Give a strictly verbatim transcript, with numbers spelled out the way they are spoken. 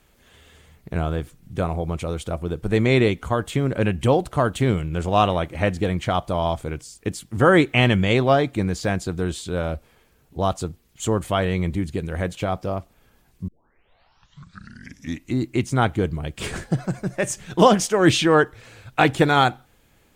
You know, they've done a whole bunch of other stuff with it. But they made a cartoon, an adult cartoon. There's a lot of, like, heads getting chopped off. And it's it's very anime-like in the sense of there's uh, lots of sword fighting and dudes getting their heads chopped off. It's not good, Mike. That's long story short. I cannot